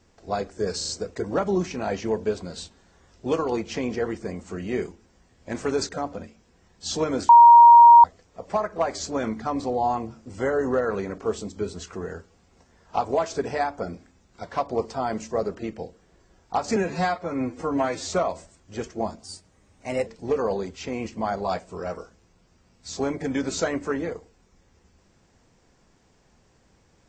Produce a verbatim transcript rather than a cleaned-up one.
like this that could revolutionize your business, literally change everything for you and for this company. Slim is a product like Slim comes along very rarely in a person's business career. I've watched it happen a couple of times for other people. I've seen it happen for myself just once, and it literally changed my life forever. Slim can do the same for you.